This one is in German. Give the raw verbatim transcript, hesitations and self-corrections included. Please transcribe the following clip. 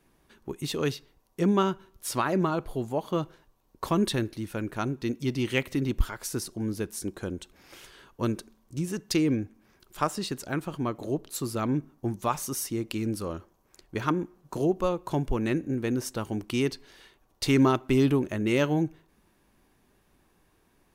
wo ich euch immer zweimal pro Woche Content liefern kann, den ihr direkt in die Praxis umsetzen könnt. Und diese Themen fasse ich jetzt einfach mal grob zusammen, um was es hier gehen soll. Wir haben grobe Komponenten, wenn es darum geht, Thema Bildung, Ernährung.